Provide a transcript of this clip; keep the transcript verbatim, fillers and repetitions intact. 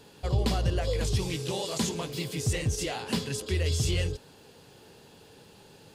Aroma de la creación y toda su magnificencia. Respira y siente.